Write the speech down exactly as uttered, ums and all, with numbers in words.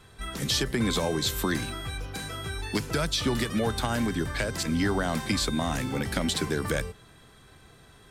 And shipping is always free. With Dutch, you'll get more time with your pets and year-round peace of mind when it comes to their vet.